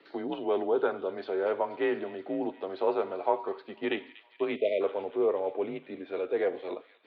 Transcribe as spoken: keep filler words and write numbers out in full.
Kui usuelu edendamise ja evangeeliumi kuulutamise asemel hakkakski kirik põhitähelepanu pöörama poliitilisele tegevusele.